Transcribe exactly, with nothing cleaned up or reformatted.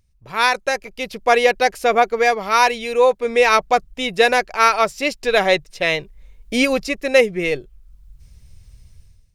भारतक किछु पर्यटकसभक व्यवहार यूरोपमे आपत्तिजनक आ अशिष्ट रहैत छनि। ई उचित नहि भेल।